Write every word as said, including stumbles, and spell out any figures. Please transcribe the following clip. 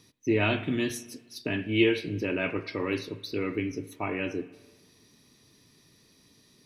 The alchemists spent years in their laboratories observing the fire that